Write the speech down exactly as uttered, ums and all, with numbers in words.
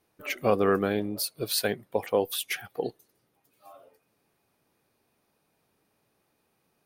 In the church are the remains of Saint Botolph's chapel.